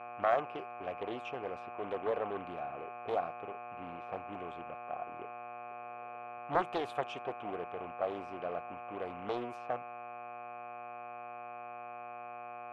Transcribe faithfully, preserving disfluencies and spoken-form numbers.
ma anche la Grecia nella Seconda Guerra Mondiale, teatro di sanguinose battaglie. Molte sfaccettature per un paese dalla cultura immensa